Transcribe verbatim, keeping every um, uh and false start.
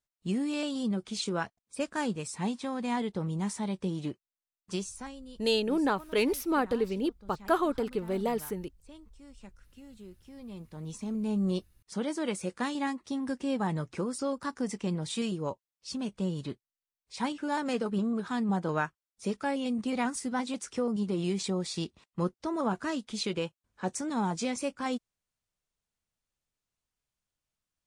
ユーエーイー の機種は世界で最上であるとみなされている。実際にనేను నా ఫ్రెండ్స్ మాటలు విని పక్క హోటల్కి వెళ్లాల్సింది.せんきゅうひゃくきゅうじゅうきゅうねんとにせんねんにそれぞれ世界ランキング競馬の競争格付けの首位を占めている。シャイフ・アメド・ビン・ムハンマドは世界エンデュランス馬術競技で優勝し、最も若い騎手で初のアジア世界